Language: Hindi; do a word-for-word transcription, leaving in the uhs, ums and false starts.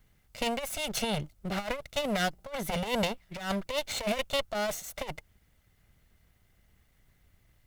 खिंडसी झील भारत के नागपुर जिले में रामटेक शहर के पास स्थित